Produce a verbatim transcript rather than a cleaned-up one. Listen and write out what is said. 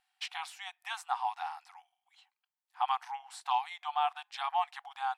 که سوی دز نهادند روی. همان روستایی دو مرد جوان که بودند